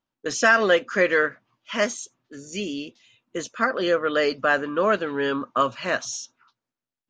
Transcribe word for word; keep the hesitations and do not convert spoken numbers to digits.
The satellite crater Hess Z is partly overlaid by the northern rim of Hess.